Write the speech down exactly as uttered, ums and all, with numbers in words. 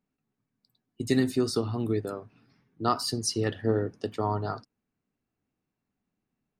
He didn't feel so hungry, though, not since he had heard the drawn-out